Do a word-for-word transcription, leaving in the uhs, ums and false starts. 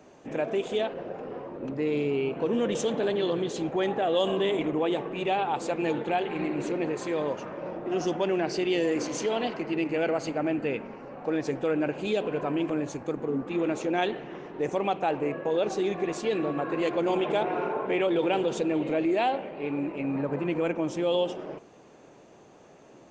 Estrategia de, con un horizonte al año dos mil cincuenta, donde el Uruguay aspira a ser neutral en emisiones de C O dos. Eso supone una serie de decisiones que tienen que ver básicamente con el sector energía, pero también con el sector productivo nacional, de forma tal de poder seguir creciendo en materia económica, pero logrando esa neutralidad en, en lo que tiene que ver con C O dos.